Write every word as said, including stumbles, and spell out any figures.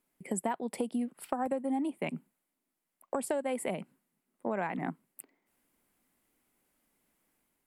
because that will take you farther than anything. Or so they say. What do I know?